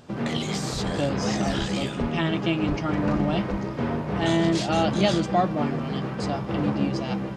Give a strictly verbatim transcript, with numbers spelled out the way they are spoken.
because I was like panicking and trying to run away. And uh, yeah, there's barbed wire on it, so I need to use that.